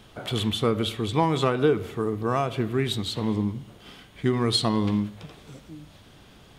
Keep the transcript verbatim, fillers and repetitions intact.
Baptism service for as long as I live, for a variety of reasons, some of them humorous, some of them